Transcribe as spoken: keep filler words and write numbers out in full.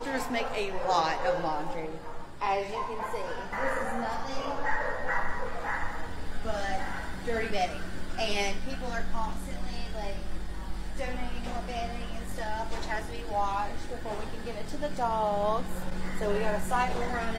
Sisters make a lot of laundry, as you can see. This is nothing but dirty bedding, and people are constantly like donating more bedding and stuff, which has to be washed before we can give it to the dogs. So we got a cycle running.